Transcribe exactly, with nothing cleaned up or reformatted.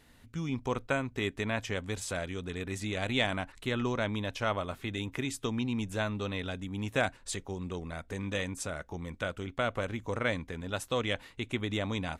più importante e tenace avversario dell'eresia ariana, che allora minacciava la fede in Cristo minimizzandone la divinità, secondo una tendenza, ha commentato il Papa, ricorrente nella storia e che vediamo in atto